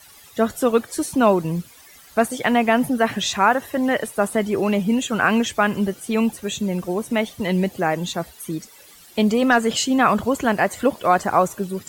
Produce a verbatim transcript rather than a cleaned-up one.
Doch zurück zu Snowden. Was ich an der ganzen Sache schade finde, ist, dass er die ohnehin schon angespannten Beziehungen zwischen den Großmächten in Mitleidenschaft zieht. Indem er sich China und Russland als Fluchtorte ausgesucht